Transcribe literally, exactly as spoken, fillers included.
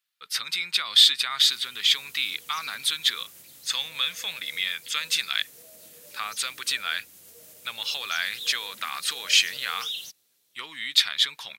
曾经叫释迦世尊的兄弟阿难尊者从门缝里面钻进来，他钻不进来，那么后来就打坐悬崖，由于产生恐